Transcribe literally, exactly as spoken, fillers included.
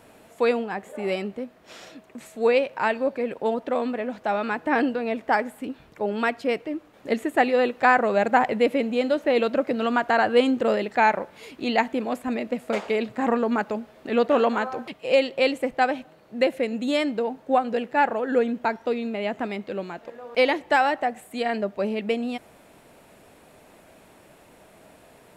fue un accidente, fue algo que el otro hombre lo estaba matando en el taxi con un machete. Él se salió del carro, ¿verdad?, defendiéndose del otro que no lo matara dentro del carro, y lastimosamente fue que el carro lo mató, el otro lo mató. Él, él se estaba defendiendo cuando el carro lo impactó y inmediatamente lo mató. Él estaba taxiando, pues él venía